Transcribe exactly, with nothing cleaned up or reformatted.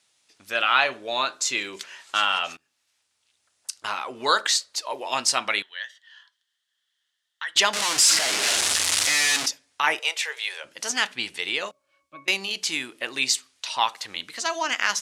that I want to um, uh, work on somebody with, I jump on Skype and I interview them. It doesn't have to be video, but they need to at least talk to me because I want to ask